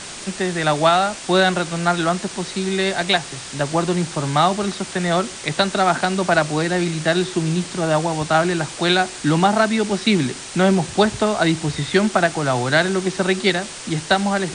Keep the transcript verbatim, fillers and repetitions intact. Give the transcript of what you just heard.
de la UADA puedan retornar lo antes posible a clases. De acuerdo a lo informado por el sostenedor, están trabajando para poder habilitar el suministro de agua potable en la escuela lo más rápido posible. Nos hemos puesto a disposición para colaborar en lo que se requiera y estamos al